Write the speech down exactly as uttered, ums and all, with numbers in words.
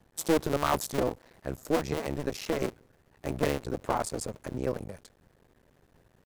steel to the mild steel and forging it into the shape and getting to the process of annealing it.